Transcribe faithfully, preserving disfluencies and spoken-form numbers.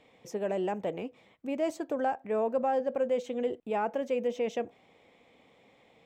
കേസുകളെല്ലാം തന്നെ വിദേശത്തുള്ള രോഗബാധിത പ്രദേശങ്ങളിൽ യാത്ര ചെയ്ത ശേഷം